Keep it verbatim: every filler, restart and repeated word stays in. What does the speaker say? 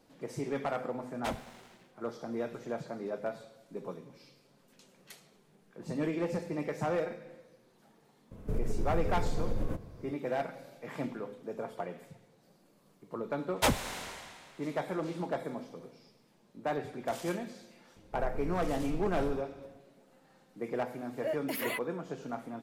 que sirve para promocionar a los candidatos y las candidatas de Podemos. El señor Iglesias tiene que saber que si va de caso, tiene que dar ejemplo de transparencia. Y por lo tanto, tiene que hacer lo mismo que hacemos todos. Dar explicaciones para que no haya ninguna duda de que la financiación de Podemos es una financiación